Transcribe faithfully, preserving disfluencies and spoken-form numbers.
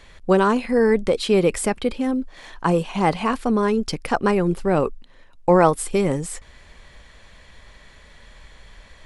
When I heard that she had accepted him, I had half a mind to cut my own throat, or else his.